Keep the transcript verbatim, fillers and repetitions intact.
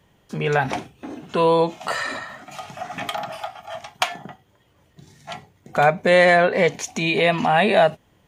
sembilan. Untuk kabel H D M I